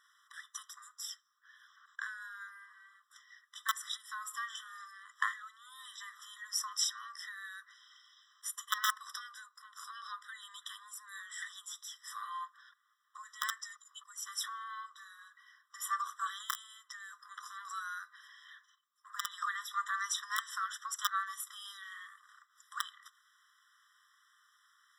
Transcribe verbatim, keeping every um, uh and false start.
très technique. Euh, parce que j'ai fait un stage à l'ONU et j'avais le sentiment que c'était quand même important de comprendre un peu les mécanismes juridiques, enfin, au-delà de, des négociations, de, de savoir parler, de comprendre euh, ouais, les relations internationales. Enfin, je pense qu'il y avait un aspect... Euh, ouais.